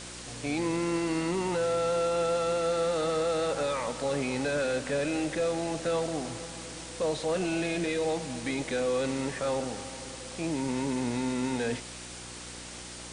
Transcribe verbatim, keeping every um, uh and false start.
إنا أعطيناك الكوثر فصل لربك وانحر إن